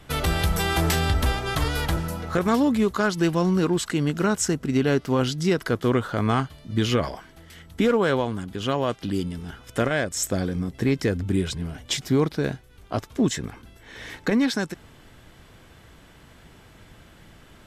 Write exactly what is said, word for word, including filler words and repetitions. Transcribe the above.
Хронологию каждой волны русской эмиграции определяют вожди, от которых она бежала. Первая волна бежала от Ленина, вторая от Сталина, третья от Брежнева, четвертая от Путина. Конечно, это